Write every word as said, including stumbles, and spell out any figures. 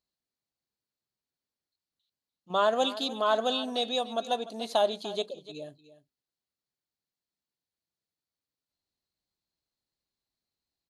Marvel की Marvel ने भी अब मतलब इतनी सारी चीजें कर दिया।